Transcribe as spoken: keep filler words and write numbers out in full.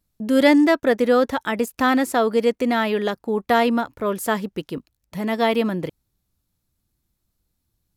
ദുരന്ത പ്രതിരോധ അടിസ്ഥാന സൗകര്യത്തിനായുള്ള കൂട്ടായ്മ പ്രോത്സാഹിപ്പിക്കും ധനകാര്യമന്ത്രി